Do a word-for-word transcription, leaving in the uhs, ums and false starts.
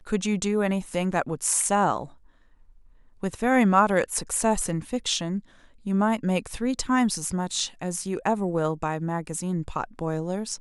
Could you do anything that would sell? With very moderate success in fiction, you might make three times as much as you ever will by magazine pot-boilers.